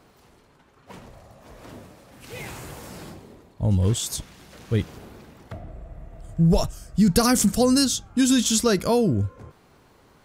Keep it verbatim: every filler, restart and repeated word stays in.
Almost. Wait. What? You died from falling this? Usually it's just like, oh.